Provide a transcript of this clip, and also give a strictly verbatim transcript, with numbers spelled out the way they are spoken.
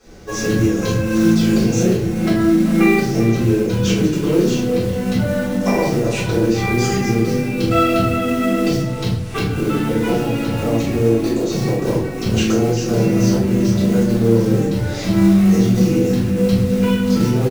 Je commence à s'appeler ce qu'il a de